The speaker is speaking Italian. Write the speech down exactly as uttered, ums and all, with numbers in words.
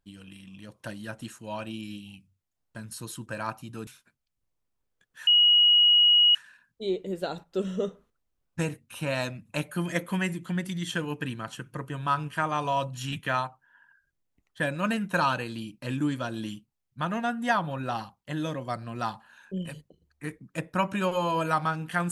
Io li, li ho tagliati fuori, penso superati i dodici. Sì, esatto. Perché è, com- è come, come ti dicevo prima, cioè proprio manca la logica. Cioè, non entrare lì e lui va lì, ma non andiamo là e loro vanno là. È, è- è proprio la mancanza